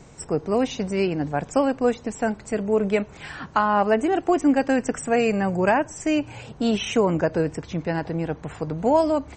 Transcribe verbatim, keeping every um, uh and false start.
площади и на Дворцовой площади в Санкт-Петербурге. А Владимир Путин готовится к своей инаугурации, и еще он готовится к чемпионату мира по футболу.